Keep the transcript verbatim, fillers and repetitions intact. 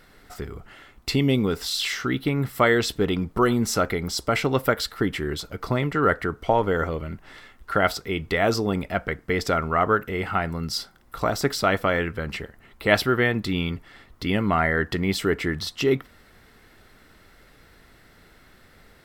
Teaming with shrieking, fire-spitting, brain-sucking, special effects creatures, acclaimed director Paul Verhoeven crafts a dazzling epic based on Robert A. Heinlein's classic sci-fi adventure. Casper Van Dien, Dina Meyer, Denise Richards, Jake